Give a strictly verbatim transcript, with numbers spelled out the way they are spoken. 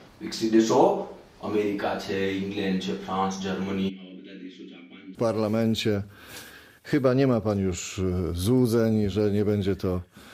વિકસિત દેશો અમેરિકા છે, ઇંગ્લેન્ડ છે, ફ્રાન્સ, જર્મની, બધા દેશો, Japan. W parlamencie chyba nie ma pan już złudzeń, że nie będzie to